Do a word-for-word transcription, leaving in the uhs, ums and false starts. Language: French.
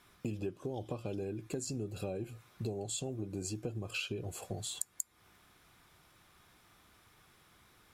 Il déploie en parallèle Casino Drive dans l'ensemble des hypermarchés en France.